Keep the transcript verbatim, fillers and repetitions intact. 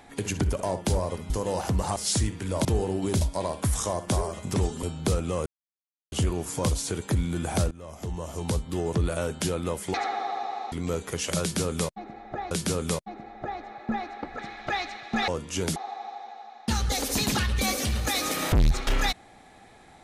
جبت ابار تروح مع السيبله دور وين راك في خطر دروب البلا جيرو فارس كل الحاله حما حما الدور العجله في ما كاش عداله عداله جن